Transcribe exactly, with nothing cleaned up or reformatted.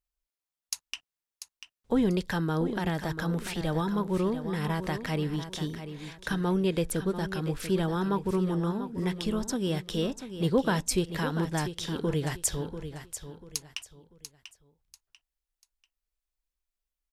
Uyu ni Kamau arathaka mubira wa maguru na arathaka ri wiki. Kamau niendete guthaka mubira wa maguru muno na kiroto giake ni gugatuika muthaki uri gatu.